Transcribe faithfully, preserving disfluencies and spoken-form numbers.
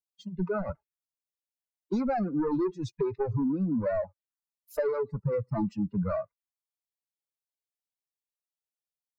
to God. Even religious people who mean well fail to pay attention to God.